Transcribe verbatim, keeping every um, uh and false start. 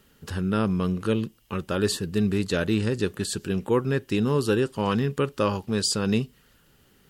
धरना मंगल अड़तालीसवें दिन भी जारी है, जबकि सुप्रीम कोर्ट ने तीनों ज़रूरी क़वानीन पर ताहुक्म सानी